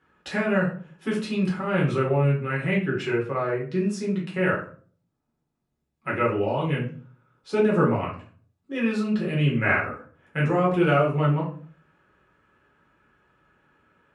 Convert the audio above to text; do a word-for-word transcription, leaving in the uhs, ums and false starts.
Ten or fifteen times I wanted my handkerchief, I didn't seem to care. I got along and said never mind, it isn't any matter, and dropped it out of my mouth.